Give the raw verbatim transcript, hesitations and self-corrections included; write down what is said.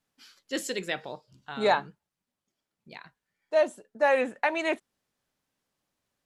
just an example. Um, yeah. Yeah. There's, there's, I mean, it's,